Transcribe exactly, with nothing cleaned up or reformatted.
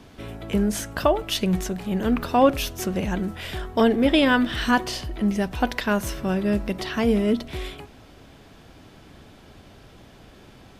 ins Coaching zu gehen und Coach zu werden. Und Miriam hat in dieser Podcast-Folge geteilt,